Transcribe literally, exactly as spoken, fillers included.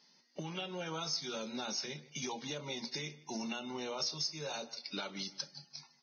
Una nueva ciudad nace y obviamente una nueva sociedad la habita.